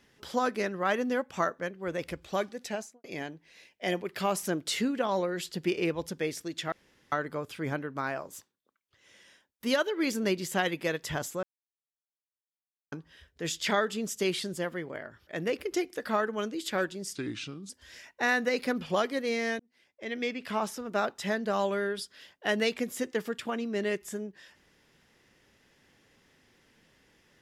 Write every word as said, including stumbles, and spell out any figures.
plug-in right in their apartment where they could plug the Tesla in, and it would cost them two dollars to be able to basically charge a car to go three hundred miles. The other reason they decided to get a Tesla, there's charging stations everywhere, and they can take their car to one of these charging stations and they can plug it in, and it maybe costs them about ten dollars, and they can sit there for twenty minutes and